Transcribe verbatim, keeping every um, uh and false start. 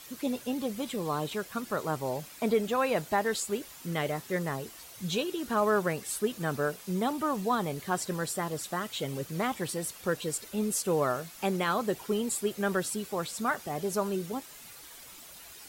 who can individualize your comfort level and enjoy a better sleep night after night. J D Power ranks Sleep Number number one in customer satisfaction with mattresses purchased in-store. And now the Queen Sleep Number C four Smart Bed is only one...